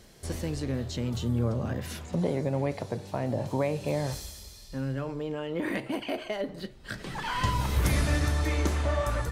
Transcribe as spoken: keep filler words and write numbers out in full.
The things are gonna change in your life. Someday you're gonna wake up and find a gray hair. And I don't mean on your head.